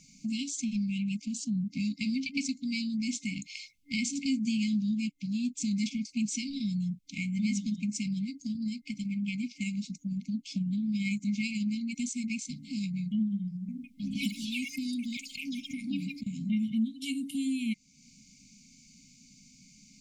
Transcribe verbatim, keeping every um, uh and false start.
Gosto sim, de alimentação. Eu, é muito difícil comer uma besteira. Essas coisas de hambúrguer, pizza, eu deixo pro fim de semana. Aí, de vez em quando, fim de semana eu como, né? Porque também ninguém é de fé, eu gosto de comer um pouquinho. Mas, no geral, minha alimentação é bem saudável. Uhum. E aqui, eu gosto muito, muito, muito. Eu não digo que